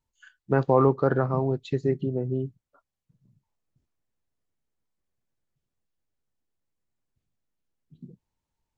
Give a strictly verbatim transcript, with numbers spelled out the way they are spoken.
मैं फॉलो कर रहा हूँ अच्छे से कि नहीं।